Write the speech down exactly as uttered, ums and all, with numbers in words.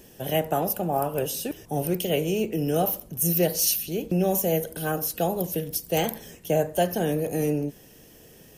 réponses qu'on va avoir reçues. On veut créer une offre diversifiée. Nous, on s'est rendu compte au fil du temps qu'il y avait peut-être un, un